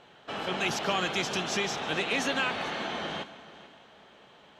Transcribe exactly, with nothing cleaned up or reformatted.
from this kind of distances, and it is an act.